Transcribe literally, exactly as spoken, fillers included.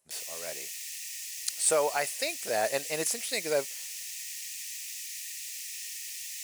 already. So I think that, and, and it's interesting because I've